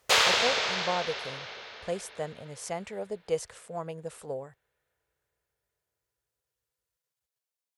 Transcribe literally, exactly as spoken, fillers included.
Ethel and Barbicane placed them in the center of the disc forming the floor.